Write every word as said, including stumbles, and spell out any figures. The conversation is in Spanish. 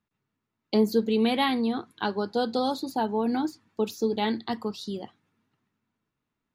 En su primer año agotó todos sus abonos por su gran acogida.